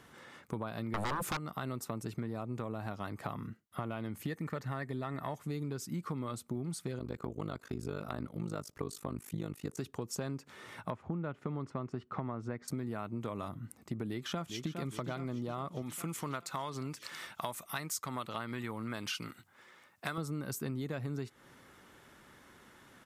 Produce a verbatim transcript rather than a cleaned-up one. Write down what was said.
wobei ein Gewinn von einundzwanzig Milliarden Dollar hereinkam. Allein im vierten Quartal gelang auch wegen des E-Commerce-Booms während der Corona-Krise ein Umsatzplus von vierundvierzig Prozent auf hundertfünfundzwanzig Komma sechs Milliarden Dollar. Die Belegschaft stieg im vergangenen Jahr um fünfhunderttausend auf eins Komma drei Millionen Menschen. Amazon ist in jeder Hinsicht